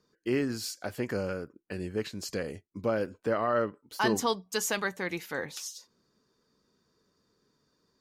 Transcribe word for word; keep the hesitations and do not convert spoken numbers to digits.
is, I think, a an eviction stay, but there are still... until December thirty-first.